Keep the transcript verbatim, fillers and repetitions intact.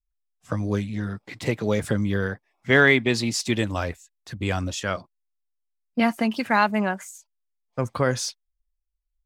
from what you could take away from your very busy student life to be on the show. Yeah, thank you for having us. Of course.